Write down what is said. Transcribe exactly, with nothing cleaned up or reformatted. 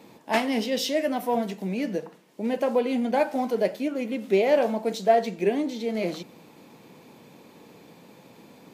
A energia chega na forma de comida, o metabolismo dá conta daquilo e libera uma quantidade grande de energia.